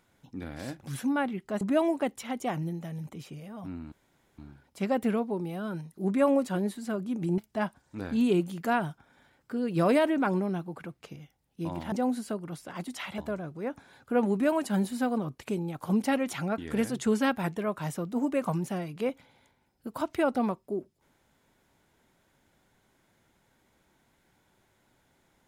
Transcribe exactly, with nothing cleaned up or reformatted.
네. 무슨 말일까? 우병우같이 하지 않는다는 뜻이에요. 음. 음. 제가 들어보면 우병우 전 수석이 민다 네. 이 얘기가 그 여야를 막론하고 그렇게 얘기를 어. 한정수석으로서 아주 잘하더라고요. 어. 그럼 우병우 전 수석은 어떻게 했냐. 검찰을 장악 예. 그래서 조사받으러 가서도 후배 검사에게 그 커피 얻어먹고